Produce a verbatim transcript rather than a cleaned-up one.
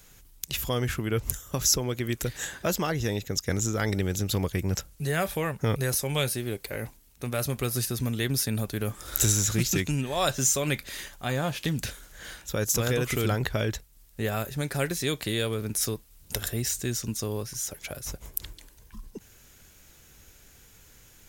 Ich freue mich schon wieder auf Sommergewitter. Aber das mag ich eigentlich ganz gerne. Es ist angenehm, wenn es im Sommer regnet. Ja, voll. Ja. Der Sommer ist eh wieder geil. Dann weiß man plötzlich, dass man Lebenssinn hat wieder. Das ist richtig. Wow, es ist sonnig. Ah ja, stimmt. Es war jetzt doch war relativ ja doch lang kalt. Ja, ich meine, kalt ist eh okay, aber wenn es so Rest ist und so, es ist halt scheiße.